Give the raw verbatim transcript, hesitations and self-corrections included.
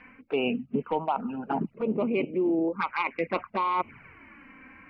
เก่งมีความหวังอยู่เนาะเพิ่นก็เฮ็ดอยู่หากอาจจะซักซา